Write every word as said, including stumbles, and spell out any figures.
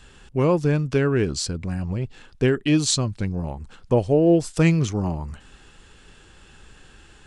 "Well, then, there is," said Lamley. "There is something wrong. The whole thing's wrong."